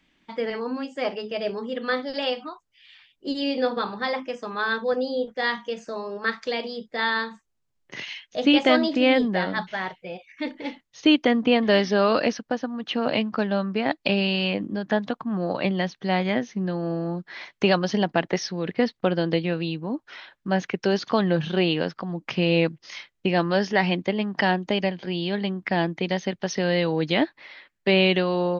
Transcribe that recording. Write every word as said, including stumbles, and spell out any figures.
tenemos muy cerca y queremos ir más lejos y nos vamos a las que son más bonitas, que son más claritas, es Sí, que te son infinitas entiendo. aparte. Sí, te entiendo. Eso, eso pasa mucho en Colombia, eh, no tanto como en las playas, sino digamos en la parte sur, que es por donde yo vivo. Más que todo es con los ríos, como que digamos la gente le encanta ir al río, le encanta ir a hacer paseo de olla,